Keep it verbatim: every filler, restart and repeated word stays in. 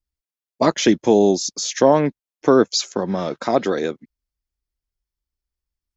Bakshi pulls strong perfs from a cadre of